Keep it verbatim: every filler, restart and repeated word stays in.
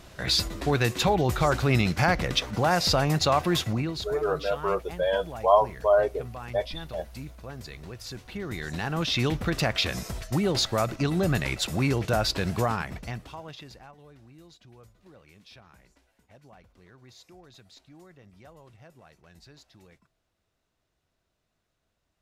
For the total car cleaning package, Glass Science offers wheel scrub and shine and headlight clear that combine gentle deep cleansing with superior nano shield protection. Wheel Scrub eliminates wheel dust and grime and polishes alloy wheels to a brilliant shine. Headlight Clear restores obscured and yellowed headlight lenses to a